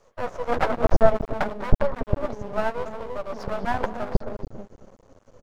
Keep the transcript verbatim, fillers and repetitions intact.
Ha sido profesor experimentado en universidades de Venezuela, Estados Unidos.